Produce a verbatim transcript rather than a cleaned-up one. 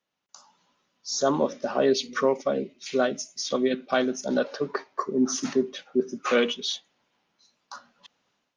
Some of the highest-profile flights Soviet pilots undertook coincided with the purges.